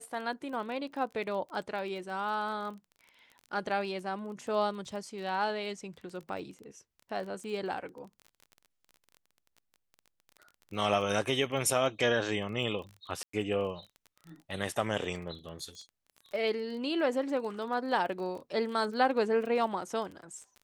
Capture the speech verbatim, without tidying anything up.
está en Latinoamérica, pero atraviesa, atraviesa mucho, muchas ciudades, incluso países. O sea, es así de largo. No, la verdad que yo pensaba que era el río Nilo, así que yo en esta me rindo entonces. El Nilo es el segundo más largo. El más largo es el río Amazonas.